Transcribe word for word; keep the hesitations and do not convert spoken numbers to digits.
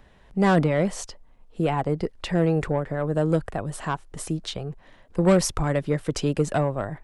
Now, dearest," he added, turning toward her with a look that was half beseeching, "the worst part of your fatigue is over.